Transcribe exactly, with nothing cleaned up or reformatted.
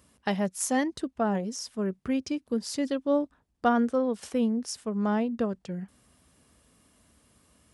I had sent to Paris for a pretty considerable bundle of things for my daughter.